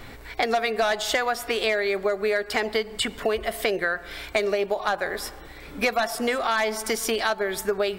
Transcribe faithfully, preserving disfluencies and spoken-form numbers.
And loving God, show us the area where we are tempted to point a finger and label others. Give us new eyes to see others the way